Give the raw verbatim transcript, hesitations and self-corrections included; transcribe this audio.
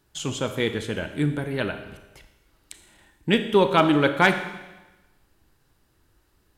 kasvonsa Fede sedän ympäri ja lämmitti. Nyt tuokaa minulle kaikki